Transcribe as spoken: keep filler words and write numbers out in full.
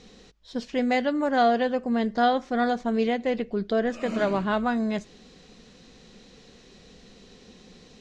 Sus primeros moradores documentados fueron las familias de agricultores que trabajaban en esta zona.